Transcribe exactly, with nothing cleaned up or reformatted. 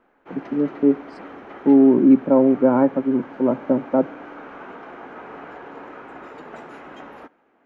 Precisa ser, tipo, ir pra um lugar e fazer musculação, sabe?